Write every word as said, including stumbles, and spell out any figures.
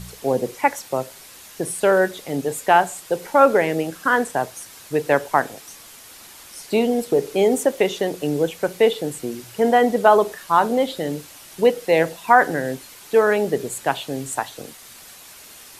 or the textbook to search and discuss the programming concepts with their partners. Students with insufficient English proficiency can then develop cognition with their partners during the discussion session.